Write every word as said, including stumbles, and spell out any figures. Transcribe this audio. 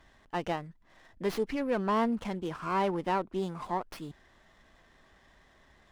Again, the superior man can be high without being haughty.